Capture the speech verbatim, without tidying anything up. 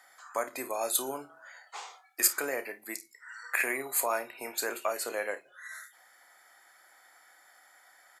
But the war zone escalated with Crew find himself isolated.